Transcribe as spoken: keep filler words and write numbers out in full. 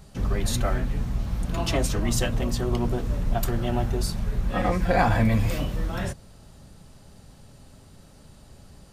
Great start. A chance to reset things here a little bit after a game like this? Um, yeah, I mean,